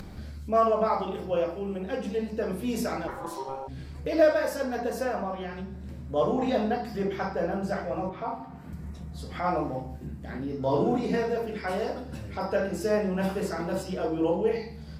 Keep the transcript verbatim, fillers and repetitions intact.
مر بعض الإخوة يقول من أجل التنفيس عن أنفسنا إلا بأس أن نتسامر، يعني ضروري أن نكذب حتى نمزح ونضحك؟ سبحان الله، يعني ضروري هذا في الحياة حتى الإنسان ينفس عن نفسه أو يروح؟